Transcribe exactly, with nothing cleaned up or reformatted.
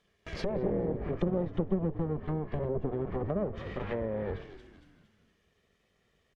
Sí, sí, todo esto, todo, todo, todo tiene mucho que ver con los valores, porque